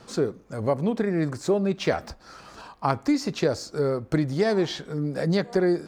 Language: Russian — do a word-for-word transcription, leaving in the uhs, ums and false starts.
во внутриредакционный чат. А ты сейчас предъявишь некоторые